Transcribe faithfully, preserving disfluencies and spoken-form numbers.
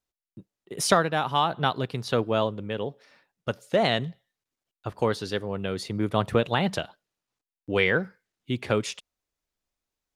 It started out hot, not looking so well in the middle, but then, of course, as everyone knows, he moved on to Atlanta, where he coached